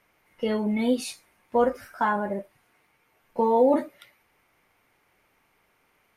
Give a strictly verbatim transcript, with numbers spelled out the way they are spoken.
que uneix Port Harcourt